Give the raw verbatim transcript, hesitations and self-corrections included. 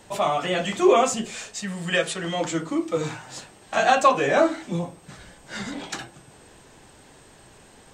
Enfin, rien du tout, hein, si, si vous voulez absolument que je coupe. Euh, attendez, hein. Bon.